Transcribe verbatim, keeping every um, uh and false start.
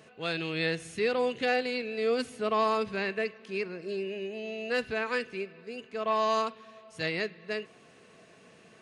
ونيسرك لليسرى فذكر إن نفعت الذكرى سيذكر